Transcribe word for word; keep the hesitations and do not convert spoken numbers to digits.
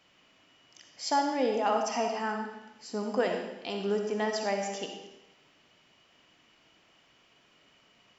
山芮瑶菜汤, 笋粿 and glutinous rice cake.